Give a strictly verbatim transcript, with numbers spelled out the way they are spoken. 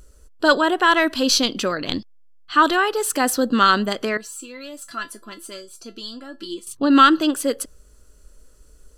But what about our patient Jordan? How do I discuss with mom that there are serious consequences to being obese when mom thinks it's